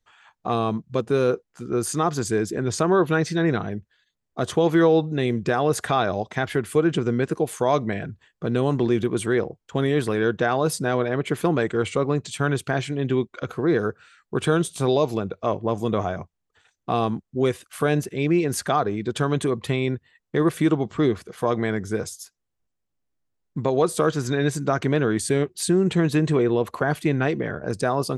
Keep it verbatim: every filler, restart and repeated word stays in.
Um, but the, the synopsis is, in the summer of nineteen ninety-nine, a twelve-year-old named Dallas Kyle captured footage of the mythical Frogman, but no one believed it was real. twenty years later, Dallas, now an amateur filmmaker struggling to turn his passion into a, a career, returns to Loveland, oh, Loveland, Ohio, um, with friends Amy and Scotty, determined to obtain irrefutable proof that Frogman exists. But what starts as an innocent documentary soon, soon turns into a Lovecraftian nightmare as Dallas